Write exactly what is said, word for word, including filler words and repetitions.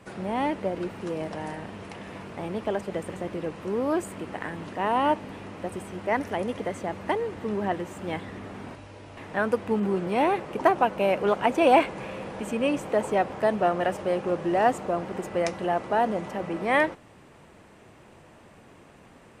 dari Viera. Nah, ini kalau sudah selesai direbus, kita angkat, kita sisihkan. Setelah ini kita siapkan bumbu halusnya. Nah, untuk bumbunya kita pakai ulek aja ya. Di sini kita siapkan bawang merah sebanyak dua belas, bawang putih sebanyak delapan, dan cabenya